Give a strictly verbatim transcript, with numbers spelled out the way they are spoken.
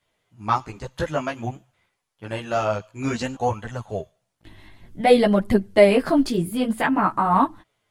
mang tính chất rất là manh mún, cho nên là người dân Cồn rất là khổ. Đây là một thực tế không chỉ riêng xã Mò Ó.